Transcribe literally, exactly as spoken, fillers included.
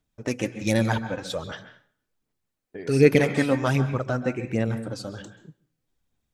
que tienen las personas. Sí, ¿Tú qué sí. crees que es lo más importante que tienen las personas?